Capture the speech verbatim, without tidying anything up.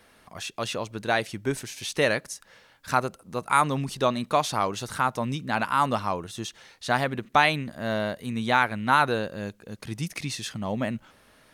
Als je, als je als bedrijf je buffers versterkt, gaat het, dat aandeel moet je dan in kas houden. Dus dat gaat dan niet naar de aandeelhouders. Dus zij hebben de pijn uh, in de jaren na de uh, kredietcrisis genomen. En